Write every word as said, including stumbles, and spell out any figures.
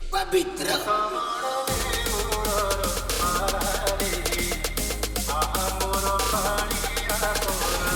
पवित्र